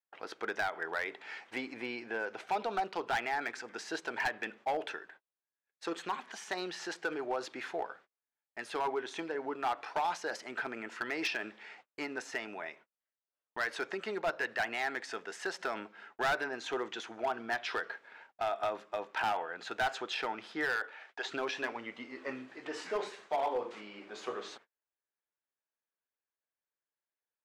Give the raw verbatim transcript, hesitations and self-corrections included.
Let's put it that way, right? The, the, the, the fundamental dynamics of the system had been altered. So it's not the same system it was before. And so I would assume that it would not process incoming information in the same way. Right? So thinking about the dynamics of the system rather than sort of just one metric uh, of, of power. And so that's what's shown here, this notion that when you, de- and this still followed the, the sort of